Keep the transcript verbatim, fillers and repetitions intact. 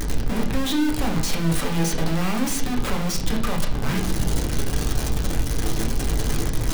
We personally thank him for his advice and promise to profit.